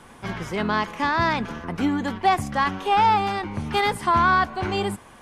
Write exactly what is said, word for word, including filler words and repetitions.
Cause they're my kind, I do the best I can, and it's hard for me to